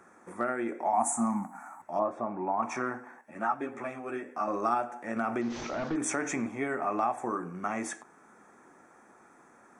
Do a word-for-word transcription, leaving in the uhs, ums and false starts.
Very awesome, awesome launcher, and I've been playing with it a lot, and I've been I've been searching here a lot for nice